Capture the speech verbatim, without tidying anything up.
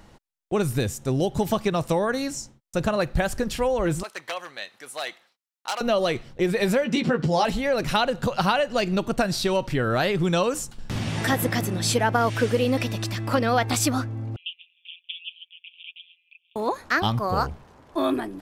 What is this? The local fucking authorities? Some kind of like pest control, or is it like the government? Because like, I don't know. Like, is is there a deeper plot here? Like, how did how did like Nokotan show up here? Right? Who knows? Oh, uncle.